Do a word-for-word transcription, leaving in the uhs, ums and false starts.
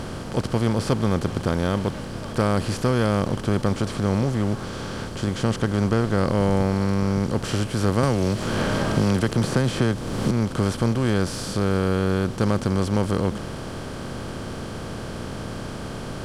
odpowiem osobno na te pytania, bo ta historia, o której Pan przed chwilą mówił, czyli książka Grünberga o, o przeżyciu zawału, w jakimś sensie koresponduje z tematem rozmowy, o